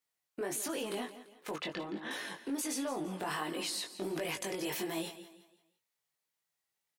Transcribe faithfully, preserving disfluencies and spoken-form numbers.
Men så är det, fortsatte hon. missus Long var här nyss. Hon berättade det för mig.